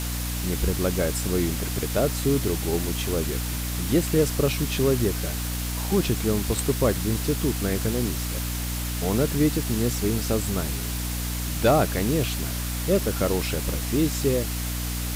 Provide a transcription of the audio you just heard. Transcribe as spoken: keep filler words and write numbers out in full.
не предлагать свою интерпретацию другому человеку. Если я спрошу человека, хочет ли он поступать в институт на экономиста, он ответит мне своим сознанием: да, конечно, это хорошая профессия,